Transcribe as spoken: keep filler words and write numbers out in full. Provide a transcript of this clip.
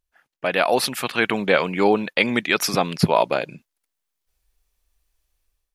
bei der Außenvertretung der Union eng mit ihr zusammenzuarbeiten.